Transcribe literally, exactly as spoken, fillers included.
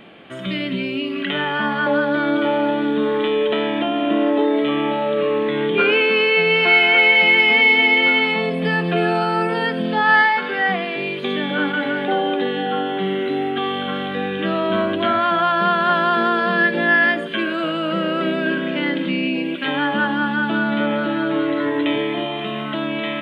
spinning round is the purest vibration. No one as pure can be found.